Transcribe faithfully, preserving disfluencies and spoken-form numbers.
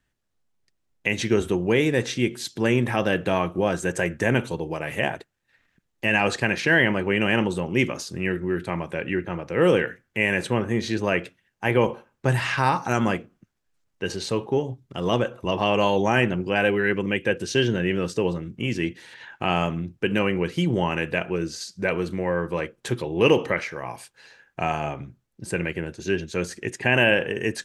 And she goes, the way that she explained how that dog was, that's identical to what I had. And I was kind of sharing. I'm like, well, you know, animals don't leave us. And you're, we were talking about that. You were talking about that earlier. And it's one of the things she's like, I go, but how? And I'm like, this is so cool. I love it. I love how it all aligned. I'm glad that we were able to make that decision, that even though it still wasn't easy. Um, but knowing what he wanted, that was, that was more of like, took a little pressure off um, instead of making that decision. So it's, it's kind of, it's